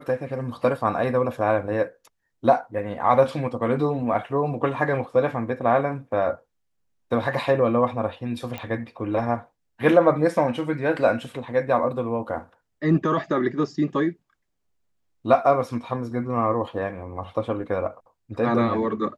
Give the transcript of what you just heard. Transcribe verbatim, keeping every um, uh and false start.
بتاعتها كده مختلف عن أي دولة في العالم. هي لا يعني عاداتهم وتقاليدهم وأكلهم وكل حاجة مختلفة عن بقية العالم، فتبقى حاجة حلوة اللي هو احنا رايحين نشوف الحاجات دي كلها، غير لما بنسمع ونشوف فيديوهات، لا نشوف الحاجات دي على أرض الواقع. انت رحت قبل كده الصين طيب؟ لا بس متحمس جدا أنا أروح يعني، ما رحتش قبل كده لا. انت ايه انا الدنيا؟ برضه